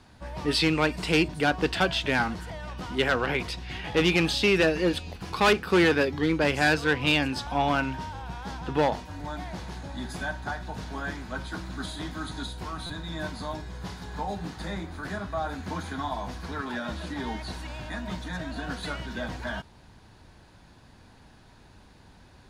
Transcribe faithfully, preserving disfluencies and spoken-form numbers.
It seemed like Tate got the touchdown. Yeah, right. And you can see that it's quite clear that Green Bay has their hands on the ball. It's that type of play. Let your receivers disperse in the end zone. Golden Tate, forget about him pushing off, clearly on Shields. Andy Jennings intercepted that pass.